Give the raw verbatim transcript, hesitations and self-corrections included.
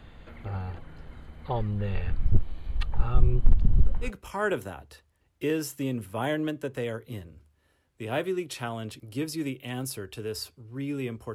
uh, on there. Um, a big part of that is the environment that they are in. The Ivy League Challenge gives you the answer to this really important